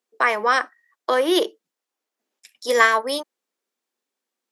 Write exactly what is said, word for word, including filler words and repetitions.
ไปว่า เฮ้ย กีฬาวิ่ง